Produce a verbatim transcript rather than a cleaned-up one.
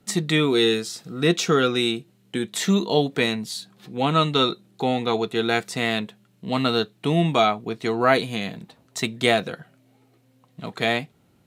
to do is literally do two opens, one on the conga with your left hand, one on the tumba with your right hand together. Okay?